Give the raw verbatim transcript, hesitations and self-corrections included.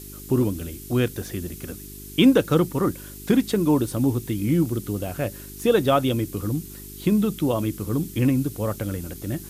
புருவங்களை உயர்த்த செய்திருக்கிறது. இந்த கருப்பொருள் திருச்செங்கோடு சமூகத்தை இழிவுபடுத்துவதாக சில ஜாதி அமைப்புகளும் இந்துத்துவ அமைப்புகளும் இணைந்து போராட்டங்களை நடத்தின.